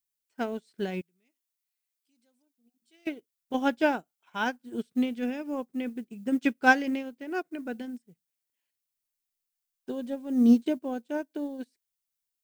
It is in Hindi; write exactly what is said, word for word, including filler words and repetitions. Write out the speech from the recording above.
था उस स्लाइड में कि जब वो नीचे पहुँचा, हाथ उसने जो है वो अपने ब एकदम चिपका लेने होते हैं ना अपने बदन से। तो जब वो नीचे पहुँचा तो